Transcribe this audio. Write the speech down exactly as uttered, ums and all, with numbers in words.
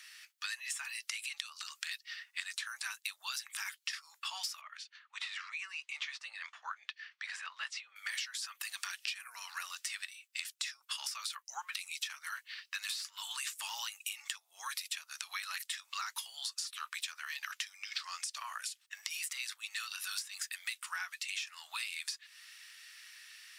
But then he decided to dig into it a little bit, and it turns out it was in fact two pulsars, which is really interesting and important because it lets you measure something about general relativity. If two pulsars are orbiting each other, then they're slowly falling in towards each other, the way like two black holes slurp each other in, or two neutron stars. And these days we know that those things emit gravitational waves.